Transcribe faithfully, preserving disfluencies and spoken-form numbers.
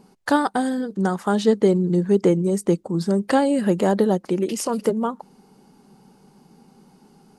Quand un enfant, j'ai des neveux, des nièces, des cousins, quand ils regardent la télé, ils sont tellement